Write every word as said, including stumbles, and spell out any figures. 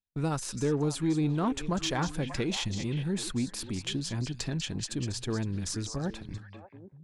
Thus, there was really not much affectation in her sweet speeches and attentions to Mister and Missus Barton.